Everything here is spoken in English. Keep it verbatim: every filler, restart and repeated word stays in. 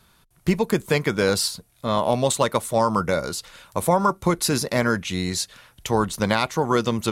People could think of this uh, almost like a farmer does. A farmer puts his energies towards the natural rhythms of